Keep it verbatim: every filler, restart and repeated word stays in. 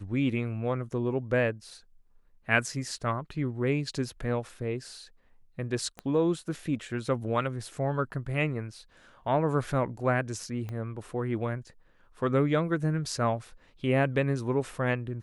weeding one of the little beds. As he stopped, he raised his pale face and disclosed the features of one of his former companions. Oliver felt glad to see him before he went, for though younger than himself, he had been his little friend in